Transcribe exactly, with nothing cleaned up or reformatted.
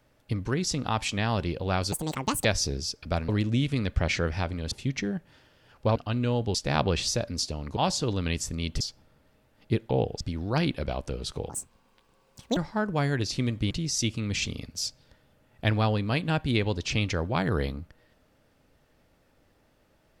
Embracing optionality allows us to make our best guesses about relieving the pressure of having no future, while unknowable established set in stone also eliminates the need to it goals be right about those goals. We are hardwired as human beings seeking machines, and while we might not be able to change our wiring,